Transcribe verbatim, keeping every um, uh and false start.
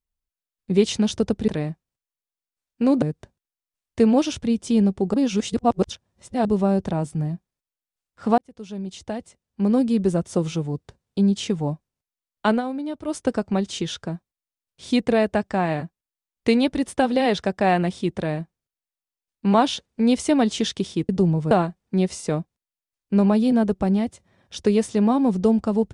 Вечно что-то притре. Нудет. Ты можешь прийти и напугать жущ бабыч, стя бывают разные. Хватит уже мечтать, многие без отцов живут, и ничего. Она у меня просто как мальчишка. Хитрая такая. Ты не представляешь, какая она хитрая. Маш, не все мальчишки хитрые, думаю. Да, не все. Но моей надо понять, что если мама в дом кого